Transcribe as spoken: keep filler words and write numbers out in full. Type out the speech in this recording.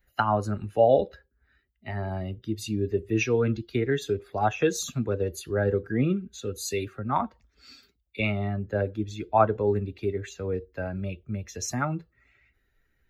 thousand volt. Uh, it gives you the visual indicator, so it flashes whether it's red or green, so it's safe or not, and uh, gives you audible indicator, so it uh, make makes a sound.